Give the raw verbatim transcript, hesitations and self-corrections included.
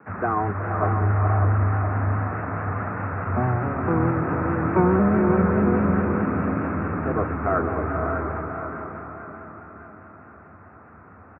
Down. How about the car?